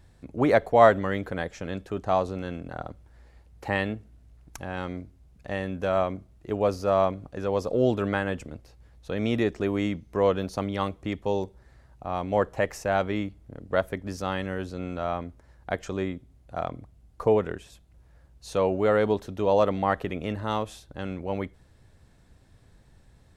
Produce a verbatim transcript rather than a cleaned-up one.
We acquired Marine Connection in two thousand ten, um, and um, it was um, it was older management. So immediately we brought in some young people, uh, more tech savvy, graphic designers, and um, actually um, coders. So we are able to do a lot of marketing in-house, and when we